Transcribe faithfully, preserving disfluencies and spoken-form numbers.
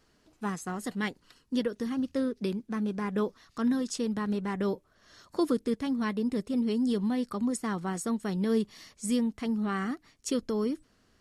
và gió giật mạnh, nhiệt độ từ hai mươi tư đến ba mươi ba độ, có nơi trên ba mươi ba độ. Khu vực từ Thanh Hóa đến Thừa Thiên Huế nhiều mây, có mưa rào và dông vài nơi, riêng Thanh Hóa chiều tối